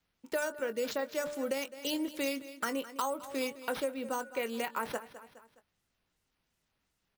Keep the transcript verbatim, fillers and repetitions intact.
तळ प्रदेशाचे फुडें इनफील्ड आनी आउटफील्ड अशे विभाग केल्ले आसात.